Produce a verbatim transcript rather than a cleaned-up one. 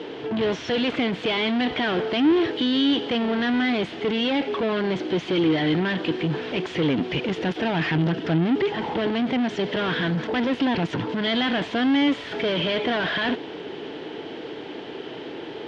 Yo soy licenciada en Mercadotecnia y tengo una maestría con especialidad en marketing. Excelente. ¿Estás trabajando actualmente? Actualmente no estoy trabajando. ¿Cuál es la razón? Una de las razones que dejé de trabajar